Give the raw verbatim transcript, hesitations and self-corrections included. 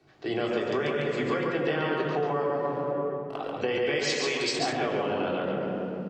You know, if, they break, if you break them down to the core, uh, they basically just echo one another.